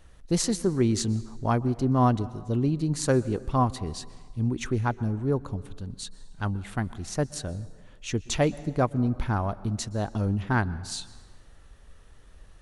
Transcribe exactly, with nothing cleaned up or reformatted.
This is the reason why we demanded that the leading Soviet parties, in which we had no real confidence, and we frankly said so, should take the governing power into their own hands.